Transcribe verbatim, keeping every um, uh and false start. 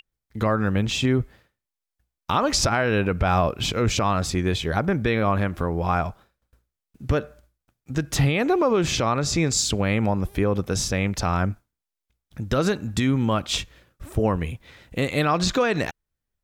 Gardner Minshew. I'm excited about O'Shaughnessy this year. I've been big on him for a while. But the tandem of O'Shaughnessy and Swaim on the field at the same time doesn't do much for me. And, and I'll just go ahead and